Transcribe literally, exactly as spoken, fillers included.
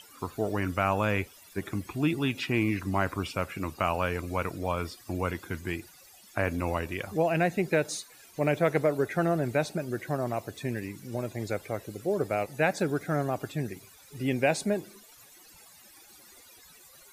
for Fort Wayne Ballet that completely changed my perception of ballet and what it was and what it could be. I had no idea. Well, and I think that's, when I talk about return on investment and return on opportunity, one of the things I've talked to the board about, that's a return on opportunity. The investment